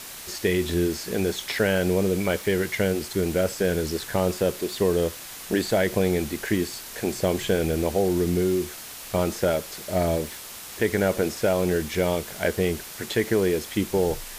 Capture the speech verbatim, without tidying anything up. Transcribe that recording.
stages in this trend. One of the, my favorite trends to invest in is this concept of sort of recycling and decreased consumption, and the whole remove concept of picking up and selling your junk. I think particularly as people